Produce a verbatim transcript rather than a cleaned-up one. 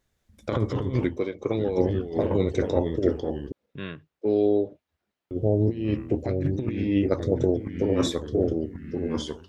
다른 부분도 있거든. 그런 거 알아보면 될 것 같고. 음. 또 어, 우리 또 방귀 같은 것도 물어봤었고, 물어봤었고.